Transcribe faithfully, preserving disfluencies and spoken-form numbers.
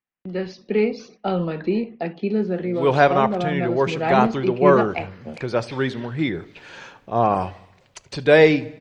Després, al matí, Aquil·les arriba we'll have an opportunity to worship God through the Word, because that's the reason we're here. Uh, today,